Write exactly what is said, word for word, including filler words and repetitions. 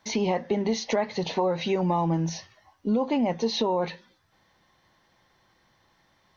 He had been distracted for a few moments, looking at the sword.